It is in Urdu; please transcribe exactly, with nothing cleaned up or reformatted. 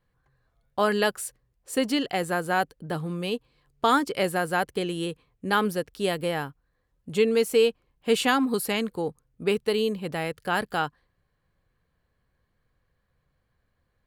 اورلکس سجل اعزازات دهم میں پانچ اعزازات کے لیے نامزد کیا گیا جن میں سے ہشام حسین کو بہترین ہدایت کار کا